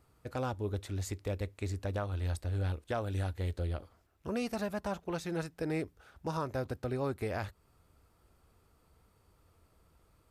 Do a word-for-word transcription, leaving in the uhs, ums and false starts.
ja kalapuikat sille sitten ja teki sitä jauhelihasta hyvää jauhelihakeiton. Ja no niitä se vetäis kuule siinä sitten niin mahan täytettä oli oikein ähkä.